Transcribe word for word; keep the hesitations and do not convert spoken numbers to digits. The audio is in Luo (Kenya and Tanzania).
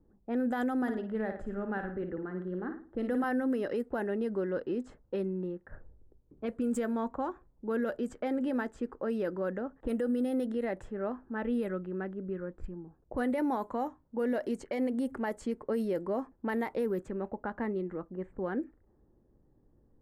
En dhano ma nigi ratiro mar bedo mangima, kendo mano miyo ikwano ni golo ich en nek. E pinje moko, golo ich en gima chik oyie godo, kendo mine nigi ratiro mar yiero gima gibiro timo. Kuonde moko, golo ich en gik ma chik oyiego mana e weche moko kaka nindruok gi thuon.